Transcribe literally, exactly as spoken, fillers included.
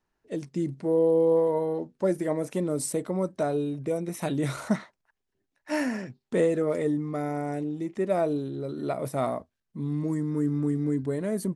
El tipo, pues digamos que no sé como tal de dónde salió, pero el man literal, la- la- o sea, muy, muy, muy, muy bueno. Es un